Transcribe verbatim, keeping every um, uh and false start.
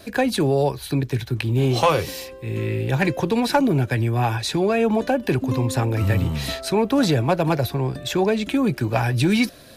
会長を務めている時に、はい、えー、やはり子どもさんの中には障害を持たれている子どもさんがいたり、うん、その当時はまだまだその障害児教育が充実